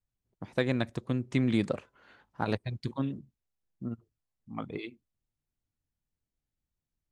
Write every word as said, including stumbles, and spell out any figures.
محتاج انك تكون تيم ليدر علشان تكون. مم. امال ايه؟